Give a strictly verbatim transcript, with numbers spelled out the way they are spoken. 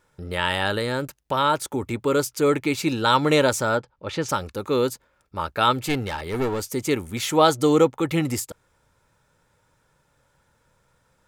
न्यायालयांत पांच कोटी परस चड केशी लांबणेर आसात अशें सांगतकच म्हाका आमचे न्यायवेवस्थेचेर विश्वास दवरप कठीण दिसता.